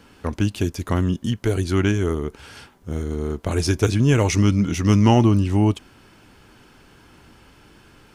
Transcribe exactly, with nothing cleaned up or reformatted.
Un pays qui a été quand même hyper isolé euh, euh, par les États-Unis. Alors je me, je me demande au niveau